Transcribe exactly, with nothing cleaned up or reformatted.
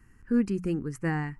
Who do you think was there?